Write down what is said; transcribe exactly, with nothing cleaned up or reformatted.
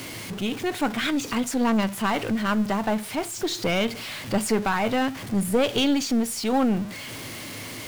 begegnet vor gar nicht allzu langer Zeit und haben dabei festgestellt, dass wir beide eine sehr ähnliche Mission